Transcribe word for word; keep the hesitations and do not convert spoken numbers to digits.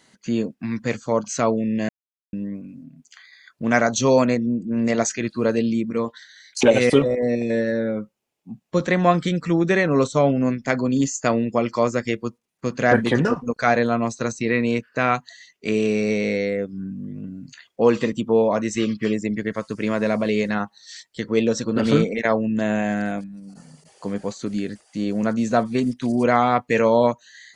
un- per forza un, mm, una ragione n- nella scrittura del libro. Certo. E potremmo anche includere, non lo so, un antagonista, un qualcosa che po- potrebbe Perché tipo no? bloccare la nostra sirenetta e mm, oltre tipo ad esempio l'esempio che hai fatto prima della balena, che quello secondo me Mhm. era un, ehm, come posso dirti, una disavventura, però